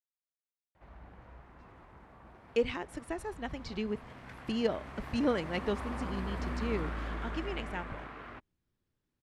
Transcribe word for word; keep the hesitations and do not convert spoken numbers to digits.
It has success has nothing to do with feel, feeling like those things that you need to do. I'll give you an example.